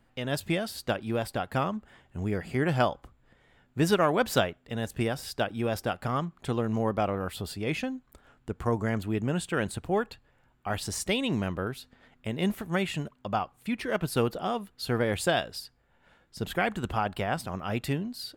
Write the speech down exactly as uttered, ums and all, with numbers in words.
N S P S dot U S dot com, and we are here to help. Visit our website, N S P S dot U S dot com, to learn more about our association, the programs we administer and support, our sustaining members, and information about future episodes of Surveyor Says. Subscribe to the podcast on iTunes,